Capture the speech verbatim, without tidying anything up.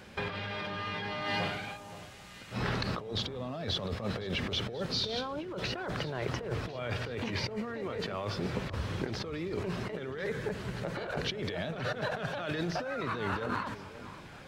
Cold Steel on Ice on the front page for sports. You know, you look sharp tonight, too. Why, thank you so very much, Allison. And so do you. And Rick. Gee, Dan. I didn't say anything, Dan.